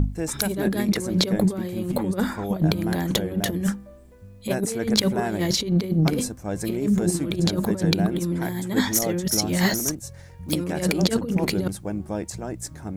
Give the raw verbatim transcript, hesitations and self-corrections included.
eraga nti wajja kubaayo enkuba wadde nga ntonotono. Embeera ejja kuba ya kiddedde, embugumu lijja kuba diguli munaana Celsius. Emiyaga ejja kuddukira